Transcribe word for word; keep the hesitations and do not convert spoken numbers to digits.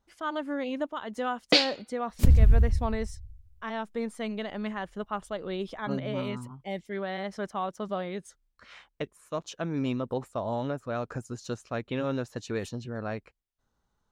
fan of her either, but I do have to do have to give her this one. Is I have been singing it in my head for the past like week, and mm-hmm. it is everywhere, so it's hard to avoid. It's such a memeable song as well, because it's just like, you know, in those situations where like